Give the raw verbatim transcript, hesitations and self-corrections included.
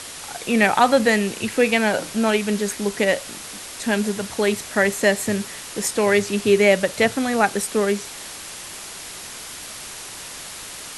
you know, other than if we're going to not even just look at terms of the police process and the stories you hear there, but definitely like the stories